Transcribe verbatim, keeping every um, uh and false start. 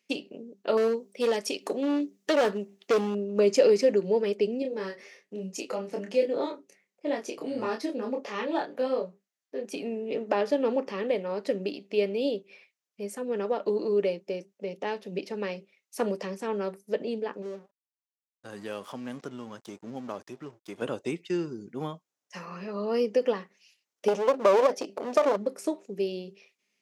Chị ừ, thì là chị cũng tức là tiền mười triệu thì chưa đủ mua máy tính nhưng mà, ừm, chị còn phần kia nữa. Thế là chị cũng Ừm. báo trước nó một tháng lận cơ. Ừ, chị, ừm, báo trước nó một tháng để nó chuẩn bị tiền ấy. Thế xong rồi nó bảo: "Ừ, ừ, để để để tao chuẩn bị cho mày." Xong một tháng sau nó vẫn im lặng luôn. Là giờ không nhắn tin luôn hả? Chị cũng hông đòi tiếp luôn, chị phải đòi tiếp chứ, đúng hông? Trời ơi! Tức là thì lúc đấy là chị cũng rất là bức xúc vì